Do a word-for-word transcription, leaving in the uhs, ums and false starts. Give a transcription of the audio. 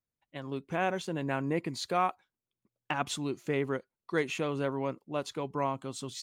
and Luke Patterson, and now Nick and Scott. Absolute favorite. Great shows, everyone. Let's go Broncos. So